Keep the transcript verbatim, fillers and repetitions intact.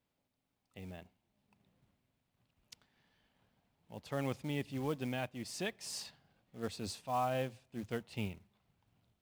Amen. Well, turn with me, if you would, to Matthew six, verses five through thirteen.